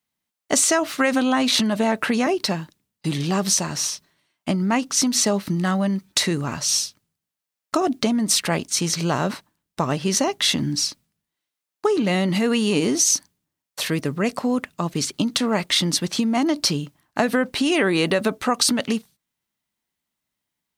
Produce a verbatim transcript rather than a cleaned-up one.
a self-revelation of our Creator who loves us and makes himself known to us. God demonstrates his love by his actions. We learn who he is through the record of his interactions with humanity over a period of approximately